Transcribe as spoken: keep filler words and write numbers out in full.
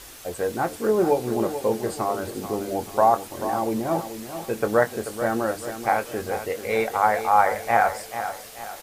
I said, and that's really what we want to focus on as we go more proximally. Now we know that the rectus femoris attaches at the A I I S